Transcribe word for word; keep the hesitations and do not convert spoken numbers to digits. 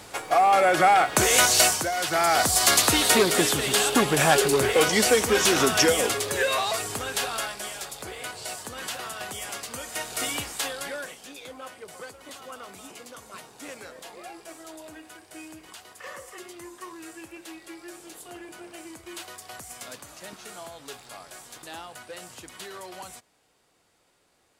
Oh, that's hot. Bitch. That's hot. I feel like this was a stupid hack word. Oh, do you think this is a joke? You're eating up your breakfast when I'm eating up my dinner. I never wanted to be. Attention all libtards. Now Ben Shapiro wants